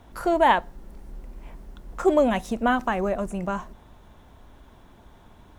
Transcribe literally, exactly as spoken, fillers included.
คือแบบคือมึงอะคิดมากไปเว้ยเอาจริงป่ะ